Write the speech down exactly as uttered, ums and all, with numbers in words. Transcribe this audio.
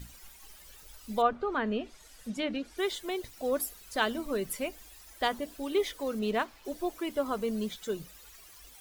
বর্তমানে যে refreshment course চালু হয়েছে তাতে পুলিশ কর্মীরা উপকৃত হবেন নিশ্চয়ই।